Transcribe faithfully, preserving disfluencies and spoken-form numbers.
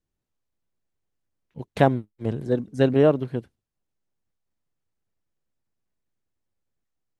وتكمل زي زي البلياردو كده.